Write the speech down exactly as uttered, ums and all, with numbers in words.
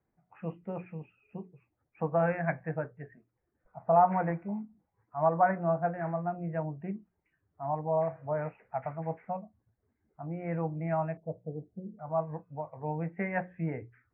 সুস্থ সোজা হয়ে হাঁটতে পারতেছি। আসসালামু আলাইকুম। আমার বাড়ি নোয়াখালী। আমার নাম নিজামুদ্দিন। আমার বয়স আটান্ন বছর। আমি এই রোগ নিয়ে অনেক কষ্ট করছি। আমার রোগ হচ্ছে এসপিএ।